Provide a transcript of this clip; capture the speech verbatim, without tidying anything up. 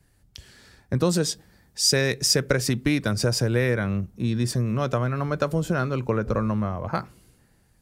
Entonces, se, se precipitan, se aceleran y dicen, no, esta vaina no me está funcionando, el colesterol no me va a bajar.